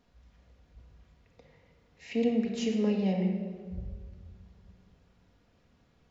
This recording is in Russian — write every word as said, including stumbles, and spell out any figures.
фильм бичи в майами